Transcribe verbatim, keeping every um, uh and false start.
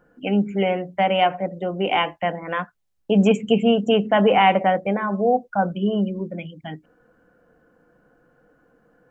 Influencer या फिर जो भी एक्टर है ना, ये जिस किसी चीज का भी ऐड करते ना, वो कभी यूज नहीं करते।